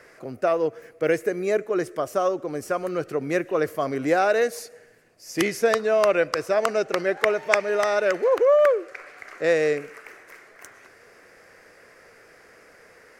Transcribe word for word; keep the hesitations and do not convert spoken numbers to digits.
contado, pero este miércoles pasado comenzamos nuestros miércoles familiares. Sí, señor, empezamos nuestros miércoles familiares. ¡Woohoo! Eh,